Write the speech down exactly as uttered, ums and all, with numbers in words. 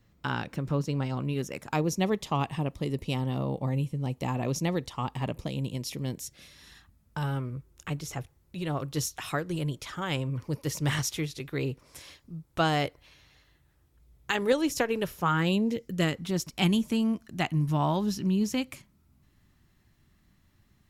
uh, composing my own music. I was never taught how to play the piano or anything like that. I was never taught how to play any instruments. Um, I just have, you know, just hardly any time with this master's degree. But I'm really starting to find that just anything that involves music